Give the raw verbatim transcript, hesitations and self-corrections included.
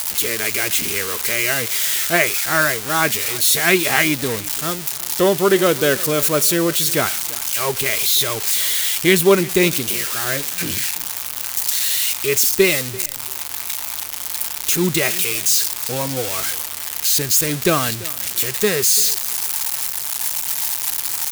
Kid, I got you here, okay? All right. Hey, all right, Roger. It's, how, you, how you doing? I'm doing pretty good there, Cliff. Let's hear what you've got. Okay, so here's what I'm thinking here, all right? It's been two decades or more since they've done, get this,